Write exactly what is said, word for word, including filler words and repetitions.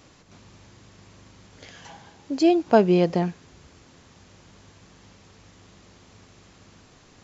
день победы